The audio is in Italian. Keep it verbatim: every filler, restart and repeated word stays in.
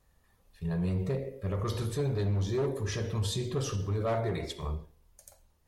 Finalmente, per la costruzione del museo fu scelto un sito sul boulevard di Richmond.